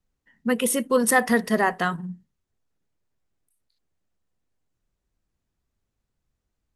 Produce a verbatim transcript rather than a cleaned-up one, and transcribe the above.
मैं किसी पुल सा थरथराता हूँ।